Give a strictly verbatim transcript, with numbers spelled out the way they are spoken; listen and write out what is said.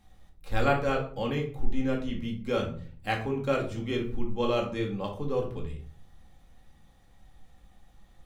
খেলাটার অনেক খুঁটিনাটি বিজ্ঞান এখনকার যুগের ফুটবলারদের নখদর্পণে